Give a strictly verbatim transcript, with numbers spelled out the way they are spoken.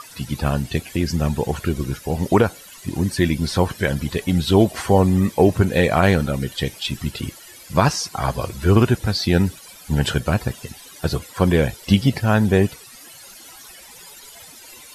digitalen Tech-Krisen, da haben wir oft drüber gesprochen, oder die unzähligen Softwareanbieter im Sog von OpenAI und damit ChatGPT. Was aber würde passieren, wenn wir einen Schritt weitergehen? Also von der digitalen Welt